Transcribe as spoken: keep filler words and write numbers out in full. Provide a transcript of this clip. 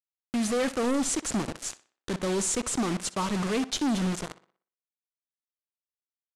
He was there for only six months, but those six months wrought a great change in his life.